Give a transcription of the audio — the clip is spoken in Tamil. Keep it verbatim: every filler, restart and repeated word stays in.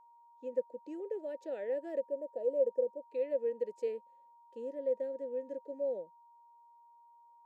இந்த குட்டியூண்டு வாட்ச் அழகா இருக்குன்னு கையில எடுக்கிறப்போ கீழே விழுந்துருச்சே. கீரல் ஏதாவது விழுந்திருக்குமோ?